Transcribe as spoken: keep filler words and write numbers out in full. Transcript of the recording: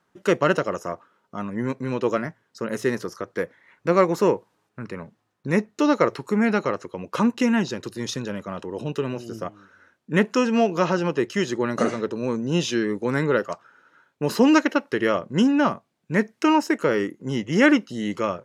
一回バレたからさ、あの身元がね、その エスエヌエス を使って。だからこそ、なんていうの、ネットだから匿名だからとかもう関係ない時代に突入してんじゃないかなと俺本当に思っててさ、ネットもが始まってきゅうじゅうごねんから考えるともうにじゅうごねんぐらいか。もうそんだけ経ってりゃみんなネットの世界にリアリティが